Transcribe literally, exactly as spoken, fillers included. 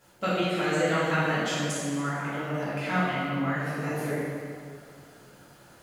But because I don't have that insurance anymore, I don't have that account anymore through that third